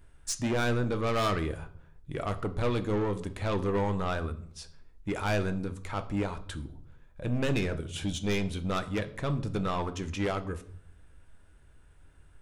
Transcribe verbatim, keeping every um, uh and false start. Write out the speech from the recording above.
It's the island of Araria, the archipelago of the Calderon Islands, the island of Capiatu, and many others whose names have not yet come to the knowledge of geographers.